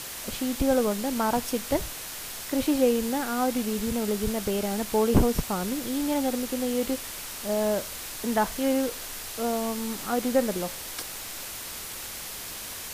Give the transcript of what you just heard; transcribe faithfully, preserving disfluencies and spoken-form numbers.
ഷീറ്റുകൾ കൊണ്ട് മറച്ചിട്ട് കൃഷി ചെയ്യുന്ന ആ ഒരു രീതിയെ വിളിക്കുന്ന പേരാണ് പോളി ഹൗസ് ഫാമിംഗ്. ഈ ഇങ്ങനെ നിർമ്മിക്കുന്ന ഈ ഒരു എന്താ ഈ ഒരു ആ ഒരു ഇതുണ്ടല്ലോ